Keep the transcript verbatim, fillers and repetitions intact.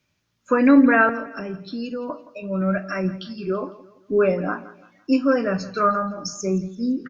Fue nombrado Aikiro en honor a Aikiro Ueda, hijo del astrónomo Seiji